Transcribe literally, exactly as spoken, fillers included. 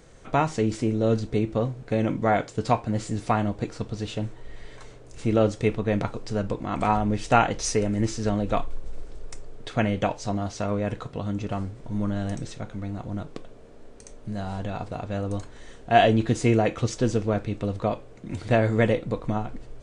bar, so you see loads of people going up right up to the top, and this is the final pixel position. You see loads of people going back up to their bookmark bar, and we've started to see, I mean this has only got twenty dots on her, so we had a couple of hundred on, on one earlier. Let me see if I can bring that one up. No, I don't have that available. Uh, and you can see like clusters of where people have got their Reddit bookmark.